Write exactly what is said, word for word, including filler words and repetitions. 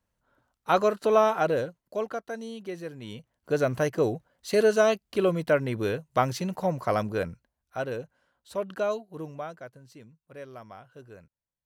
आगरतला आरो कलकातानि गेजेरनि गोजानथाइखौ से रोजा किल'मिटारनिबो बांसिन खम खालामगोन आरो चटगांव रुंमा गाथोनसिम रेल लामा होगोन।